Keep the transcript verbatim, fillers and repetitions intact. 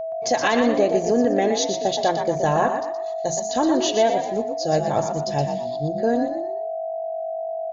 Hätte einem der gesunde Menschenverstand gesagt, dass tonnenschwere Flugzeuge aus Metall fliegen können?